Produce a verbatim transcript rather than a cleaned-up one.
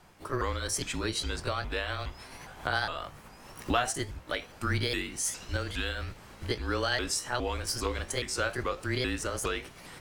corona situation has gone down. Uh, lasted like three days, no gym. Didn't realize how long this was all gonna take, so after about three days I was like,